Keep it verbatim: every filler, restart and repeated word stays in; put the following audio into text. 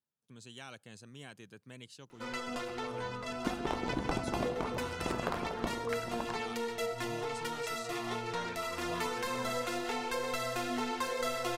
sen jälkeen sä mietit, että menikö joku juttu vähän paremmin.